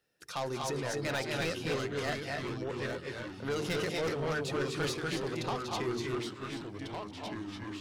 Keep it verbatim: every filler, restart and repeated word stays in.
colleagues in there, and I can't really get more than, I really can't get more than one or two or three people to talk to.